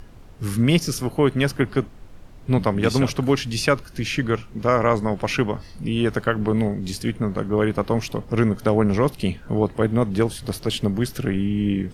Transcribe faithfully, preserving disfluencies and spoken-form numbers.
В месяц выходит несколько, ну там, Десятка. я думаю, что больше десятка тысяч игр, да, разного пошиба. И это как бы, ну, действительно да, говорит о том, что рынок довольно жесткий, вот, поэтому надо делать все достаточно быстро и